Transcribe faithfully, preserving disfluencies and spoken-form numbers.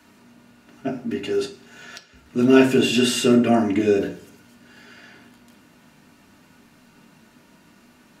because the knife is just so darn good.